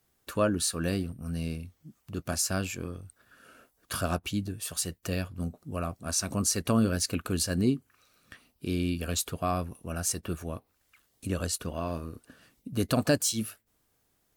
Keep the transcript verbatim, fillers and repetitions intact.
toi, le soleil, on est de passage euh, très rapide sur cette terre. Donc voilà, à cinquante-sept ans, il reste quelques années et il restera voilà cette voie. Il restera euh, des tentatives.